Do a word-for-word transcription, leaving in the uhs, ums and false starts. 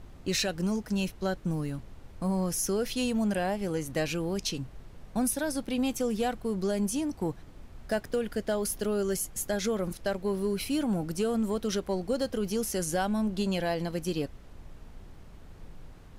и шагнул к ней вплотную. О, Софья ему нравилась, даже очень. Он сразу приметил яркую блондинку, как только та устроилась стажером в торговую фирму, где он вот уже полгода трудился замом генерального директора.